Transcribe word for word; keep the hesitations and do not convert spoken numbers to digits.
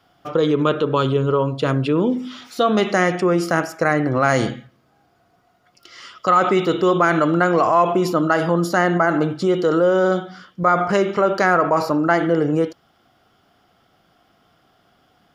ប្រិយមិត្តរបស់យើងរងចាំយូរសូមមេត្តាជួយ Subscribe និង Like ក្រោយពីទទួលបានដំណឹងល្អពីសម្ដេចហ៊ុនសែនបានបញ្ជាទៅលើបា page ផ្លូវការរបស់សម្ដេចនៅល្ងាច